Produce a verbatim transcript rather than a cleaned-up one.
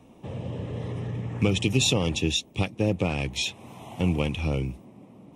Most of the scientists packed their bags and went home.